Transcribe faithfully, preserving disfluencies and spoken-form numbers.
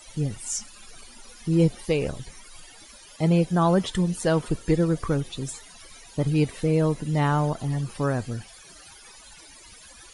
Yes, he had failed, and he acknowledged to himself with bitter reproaches that he had failed now and forever.